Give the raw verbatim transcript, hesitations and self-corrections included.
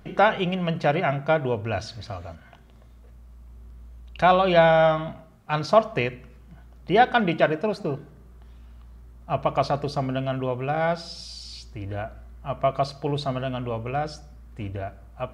Kita ingin mencari angka dua belas misalkan. Kalau yang unsorted, dia akan dicari terus tuh. Apakah satu sama dengan dua belas? Tidak. Apakah sepuluh sama dengan dua belas? Tidak.